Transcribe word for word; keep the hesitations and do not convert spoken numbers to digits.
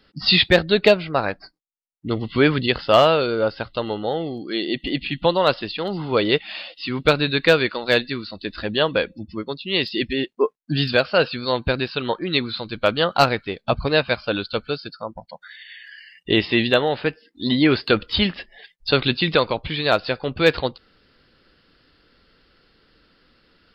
Si je perds deux caves, je m'arrête. Donc vous pouvez vous dire ça euh, à certains moments, où, et, et, puis, et puis pendant la session, vous voyez, si vous perdez deux caves et qu'en réalité vous vous sentez très bien, bah, vous pouvez continuer. Et, puis oh, vice versa, si vous en perdez seulement une et que vous vous sentez pas bien, arrêtez. Apprenez à faire ça, le stop loss c'est très important. Et c'est évidemment en fait lié au stop tilt, sauf que le tilt est encore plus général. C'est-à-dire qu'on peut être en